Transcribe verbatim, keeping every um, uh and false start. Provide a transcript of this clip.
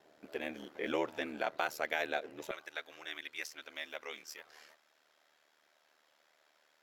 tener el orden, la paz acá, en la, no solamente en la comuna de Melipilla, sino también en la provincia.